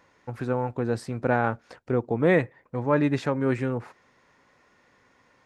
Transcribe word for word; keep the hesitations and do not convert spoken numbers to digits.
não fizer alguma coisa assim pra, pra eu comer, eu vou ali deixar o miojinho no